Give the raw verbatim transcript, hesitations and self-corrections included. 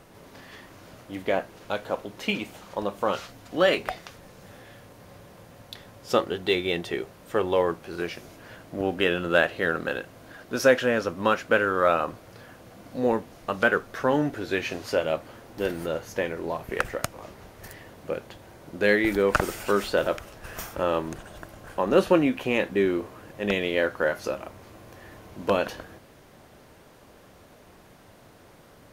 You've got a couple teeth on the front leg. Something to dig into for lowered position. We'll get into that here in a minute. This actually has a much better, um, more a better prone position setup than the standard Lafayette tripod. But there you go for the first setup. Um, on this one you can't do an anti-aircraft setup, but